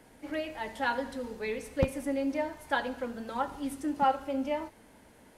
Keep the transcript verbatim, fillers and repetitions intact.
Great. I traveled to various places in India, starting from the northeastern part of India.